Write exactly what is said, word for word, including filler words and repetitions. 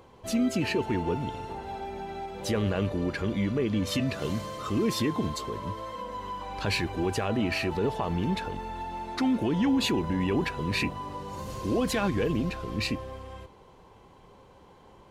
经济社会文明，江南古城与魅力新城和谐共存。它是国家历史文化名城，中国优秀旅游城市，国家园林城市。